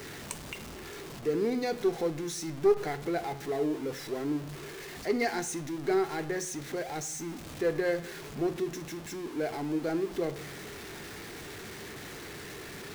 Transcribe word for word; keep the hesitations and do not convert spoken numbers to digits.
Denu nye toxɔdu si do ka kple aƒlawo le ƒua nu. Enye asidu gã aɖe si ƒe asi te ɖe mɔto tututu le Amuga nutoa